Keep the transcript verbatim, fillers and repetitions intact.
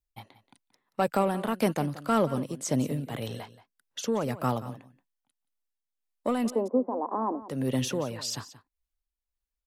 Vaikka olen rakentanut kalvon itseni ympärille, suojakalvon. Olen sen sisällä äänettömyyden suojassa.